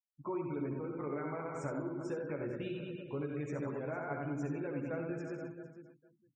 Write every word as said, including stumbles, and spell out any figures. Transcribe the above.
coimplementó el programa Salud Cerca de Ti, con el que se apoyará a quince mil habitantes